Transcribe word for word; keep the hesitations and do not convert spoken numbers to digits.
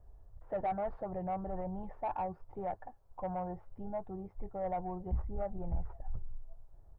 Se ganó el sobrenombre de Nisa austríaca, como destino turístico de la burguesía vienesa.